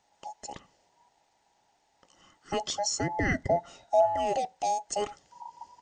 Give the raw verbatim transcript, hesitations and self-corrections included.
Хочу собаку, и мы репетер.